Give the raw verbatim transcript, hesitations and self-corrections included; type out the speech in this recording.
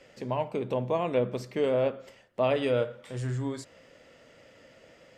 C'est marrant que tu en parles parce que, euh, pareil, euh, je joue aussi